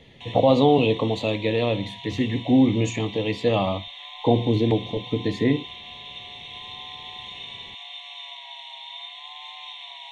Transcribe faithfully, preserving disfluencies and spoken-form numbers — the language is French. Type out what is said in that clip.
À trois ans, j'ai commencé à galérer avec ce P C. Du coup, je me suis intéressé à composer mon propre P C.